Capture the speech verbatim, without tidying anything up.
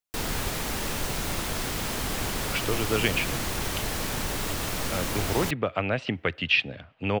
Что же за женщина? А, ну, вроде бы она симпатичная, но